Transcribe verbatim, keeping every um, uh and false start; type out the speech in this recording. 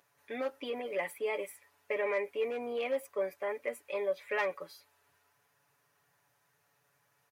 No tiene glaciares, pero mantiene nieves constantes en los flancos.